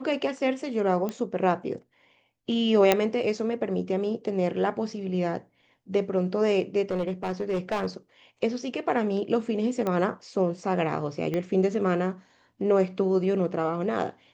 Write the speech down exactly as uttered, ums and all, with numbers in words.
que hay que hacerse, yo lo hago súper rápido. Y obviamente eso me permite a mí tener la posibilidad de pronto de, de tener espacios de descanso. Eso sí que para mí los fines de semana son sagrados. O sea, yo el fin de semana no estudio, no trabajo nada.